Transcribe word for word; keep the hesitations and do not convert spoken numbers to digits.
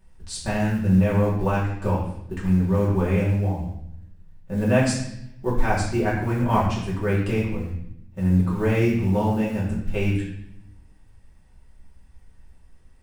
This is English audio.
that spanned the narrow black gulf between the roadway and the wall, and the next were past the echoing arch of the great gateway, and in the gray gloaming of the paved